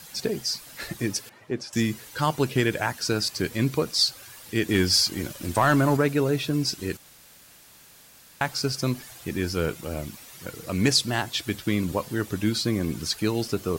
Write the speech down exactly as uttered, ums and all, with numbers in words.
states. It's it's the complicated access to inputs. It is you know, environmental regulations. It tax system. It is a, a a mismatch between what we're producing and the skills that the